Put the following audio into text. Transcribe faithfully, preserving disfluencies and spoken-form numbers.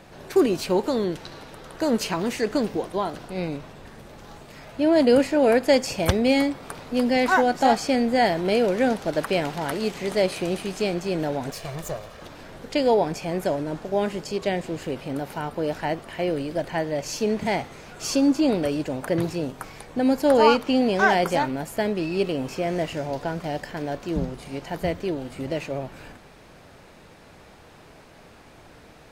处理球更更强势、更果断了。嗯，因为刘诗雯在前边应该说到现在没有任何的变化，一直在循序渐进的往前走。这个往前走呢，不光是技战术水平的发挥，还还有一个他的心态、心境的一种跟进。那么作为丁宁来讲呢，三比一领先的时候，刚才看到第五局，他在第五局的时候